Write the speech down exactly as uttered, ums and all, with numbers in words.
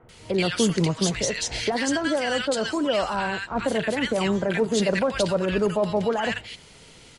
En los últimos meses. La sentencia del ocho de julio hace referencia a un recurso interpuesto por el Grupo Popular